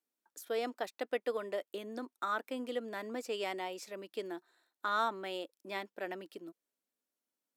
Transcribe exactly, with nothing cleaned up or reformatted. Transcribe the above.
സ്വയം കഷ്ടപ്പെട്ടുകൊണ്ട് എന്നും ആർക്കെങ്കിലും നന്മ ചെയ്യാനായി ശ്രമിക്കുന്ന ആ അമ്മയെ ഞാൻ പ്രണമിക്കുന്നു.